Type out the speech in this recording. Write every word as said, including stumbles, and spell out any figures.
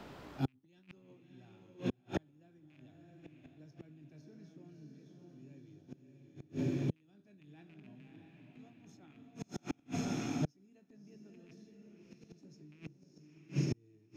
ampliando la calidad de vida. Las pavimentaciones son calidad de vida. Levantan el ánimo. Vamos a, a seguir atendiéndolos. Vamos a seguir